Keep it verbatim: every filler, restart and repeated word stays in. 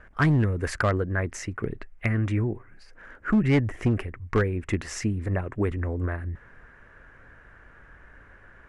I know the Scarlet Knight's secret, and yours. Who did think it brave to deceive and outwit an old man?